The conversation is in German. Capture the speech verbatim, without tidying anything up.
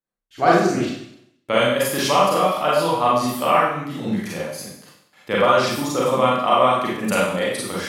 Ich weiß es nicht. Beim S C Schwarzach also haben Sie Fragen, die ungeklärt sind. Der Bayerische Fußballverband aber gibt in seiner Mail zu verstehen,